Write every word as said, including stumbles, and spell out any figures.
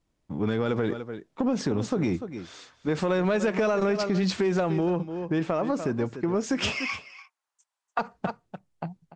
O nego olha pra ele, como assim? Eu não sou gay. Ele fala, mas aquela noite que a gente fez amor. Ele fala, você deu porque você quis.